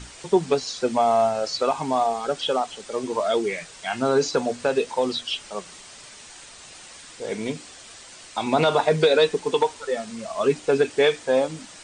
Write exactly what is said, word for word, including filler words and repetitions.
كتب بس ما الصراحة ما اعرفش العب شطرنج قوي يعني يعني انا لسه مبتدئ خالص في الشطرنج. فاهمني؟ اما انا بحب قراية الكتب اكتر يعني قريت كذا كتاب فاهم.